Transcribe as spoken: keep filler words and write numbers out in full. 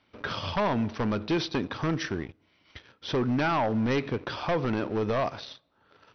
come from a distant country. So now make a covenant with us.